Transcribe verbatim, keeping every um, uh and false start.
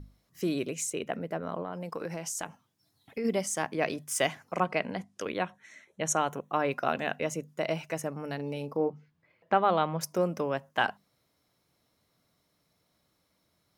fiilis siitä, mitä me ollaan niin kuin yhdessä, yhdessä ja itse rakennettu ja, ja saatu aikaan. Ja, ja sitten ehkä semmoinen, niin kuin, tavallaan musta tuntuu, että